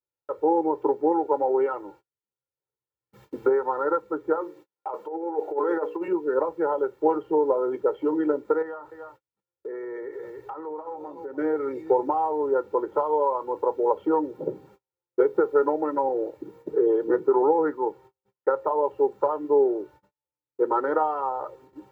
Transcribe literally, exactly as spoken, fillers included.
a todo nuestro pueblo camagüeyano, de manera especial a todos los colegas suyos que gracias al esfuerzo, la dedicación y la entrega eh, han logrado mantener informado y actualizado a nuestra población de este fenómeno eh, meteorológico que ha estado azotando de manera